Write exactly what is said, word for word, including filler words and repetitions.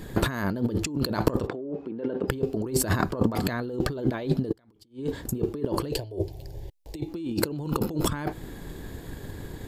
thả nâng bệnh chun cái đạp protocol vì nơi là tập hiệp cùng xã hạ protocol bát ca lơ phơi đáy nơi Campuchia nhiều pê đọc lấy hàng một tê pê công hôn cầm phong khai